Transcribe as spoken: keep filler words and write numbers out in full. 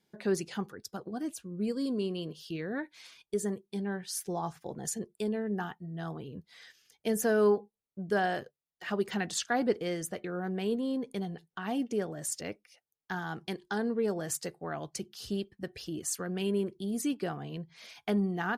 cozy comforts. But what it's really meaning here is an inner slothfulness, an inner not knowing. And so the how we kind of describe it is that you're remaining in an idealistic um, and unrealistic world to keep the peace, remaining easygoing and not